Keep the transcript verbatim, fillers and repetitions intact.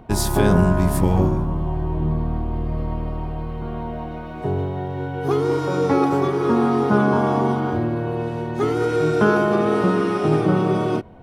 this film before.